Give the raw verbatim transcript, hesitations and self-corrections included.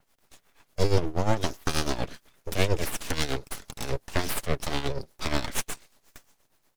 In the war that followed, Genghis Khan and Prester Dan passed.